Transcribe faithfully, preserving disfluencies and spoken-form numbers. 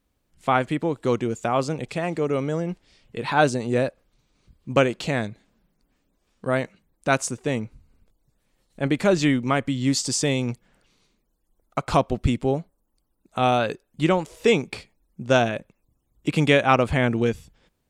five people, go to a thousand. It can go to a million. It hasn't yet, but it can, right? That's the thing. And because you might be used to seeing a couple people, uh, you don't think that it can get out of hand with